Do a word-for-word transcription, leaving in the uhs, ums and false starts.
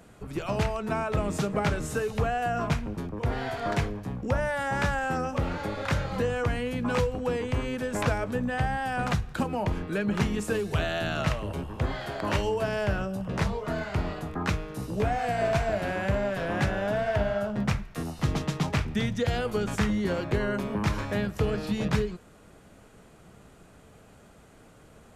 If you all night long, somebody say, well, well, there ain't no way to stop me now. Come on, let me hear you say, well, oh well, well. Did you ever see a girl and thought she didn't?